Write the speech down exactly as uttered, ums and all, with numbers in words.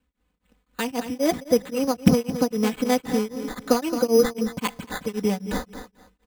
I have missed the dream of playing for the national team, scoring goals in packed stadiums.